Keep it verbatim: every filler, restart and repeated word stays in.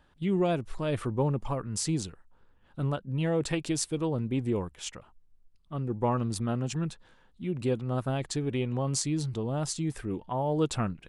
You write a play for Bonaparte and Caesar, and let Nero take his fiddle and be the orchestra. Under Barnum's management, you'd get enough activity in one season to last you through all eternity.